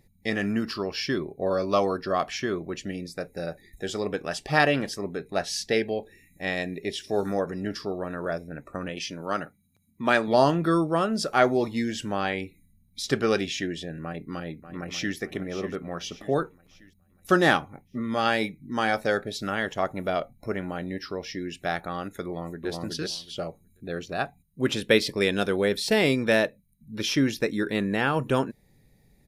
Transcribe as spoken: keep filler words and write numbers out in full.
in a neutral shoe or a lower drop shoe, which means that the there's a little bit less padding, it's a little bit less stable, and it's for more of a neutral runner rather than a pronation runner. My longer runs, I will use my stability shoes in, my my, my, my shoes that give me a little bit more support. For now, my myotherapist and I are talking about putting my neutral shoes back on for the longer distances, so there's that. Which is basically another way of saying that the shoes that you're in now don't